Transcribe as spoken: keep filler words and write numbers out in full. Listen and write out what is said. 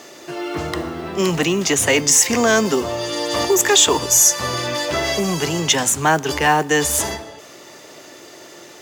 Um brinde a sair desfilando com os cachorros. Um brinde às madrugadas